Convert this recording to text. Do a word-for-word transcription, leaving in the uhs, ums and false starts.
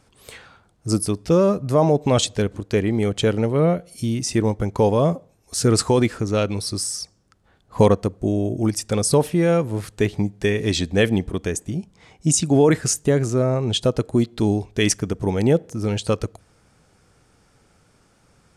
За целта двама от нашите репортери, Мила Чернева и Сирма Пенкова, се разходиха заедно с хората по улиците на София в техните ежедневни протести и си говориха с тях за нещата, които те искат да променят, за нещата,